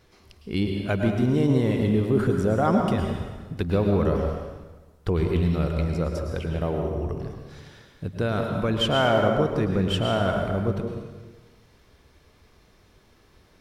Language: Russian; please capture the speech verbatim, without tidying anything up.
И объединение или выход за рамки договора той или иной организации, даже мирового уровня, это большая работа и большая работа